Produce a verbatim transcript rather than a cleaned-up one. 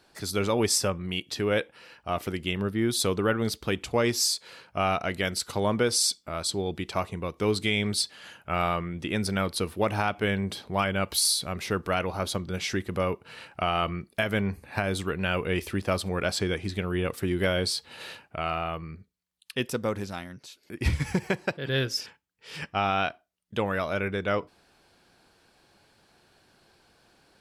because there's always some meat to it uh, for the game reviews. So the Red Wings played twice uh, against Columbus. Uh, so we'll be talking about those games, um, the ins and outs of what happened, lineups. I'm sure Brad will have something to shriek about. Um, Evan has written out a three thousand word essay that he's going to read out for you guys. Um, it's about his Irons. It is. Uh, don't worry, I'll edit it out.